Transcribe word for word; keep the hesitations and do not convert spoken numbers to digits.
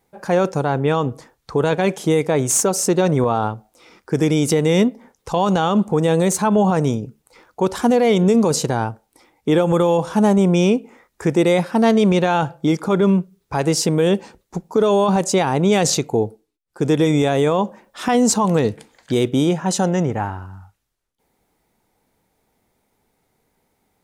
하여더라면 돌아갈 기회가 있었으려니와 그들이 이제는 더 나은 본향을 사모하니 곧 하늘에 있는 것이라. 이러므로 하나님이 그들의 하나님이라 일컬음 받으심을 부끄러워하지 아니하시고 그들을 위하여 한 성을 예비하셨느니라.